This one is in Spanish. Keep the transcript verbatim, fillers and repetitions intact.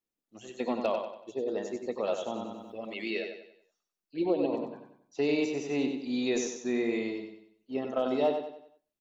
No sé si te he contado, yo soy valencista de corazón toda mi vida. Y bueno, sí, sí, sí, y este, y en realidad